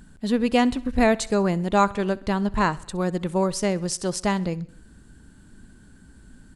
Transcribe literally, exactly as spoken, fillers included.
As we began to prepare to go in, the doctor looked down the path to where the divorcee was still standing.